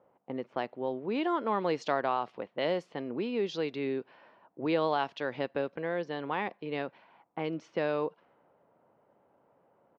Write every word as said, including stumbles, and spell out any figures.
And it's like, well, we don't normally start off with this, and we usually do wheel after hip openers, and why, you know, and so